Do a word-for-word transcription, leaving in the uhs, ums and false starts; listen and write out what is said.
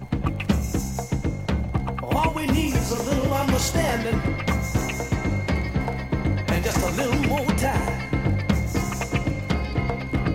All we need is a little understanding and just a little more time.